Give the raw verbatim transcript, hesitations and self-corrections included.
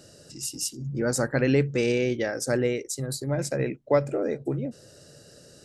Sí, sí, sí. Iba a sacar el E P, ya sale, si no estoy mal, sale el cuatro de junio.